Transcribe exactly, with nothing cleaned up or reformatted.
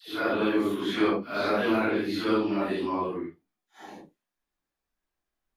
si fa la construcció, es ha de fer una repetició d'un mateix mòdul.